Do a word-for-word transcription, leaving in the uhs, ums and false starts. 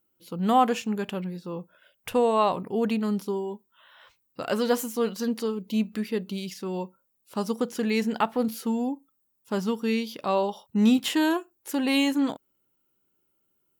so nordischen Göttern wie so Thor und Odin und so. Also das ist so, sind so die Bücher, die ich so versuche zu lesen. Ab und zu versuche ich auch Nietzsche zu lesen.